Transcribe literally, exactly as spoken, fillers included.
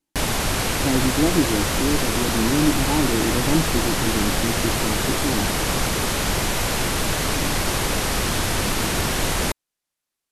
Weil die Glockensätze, da werden nur Minerale oder sonstige Kondensmittel betont.